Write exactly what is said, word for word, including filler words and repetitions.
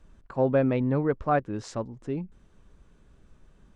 Colbert made no reply to this subtlety.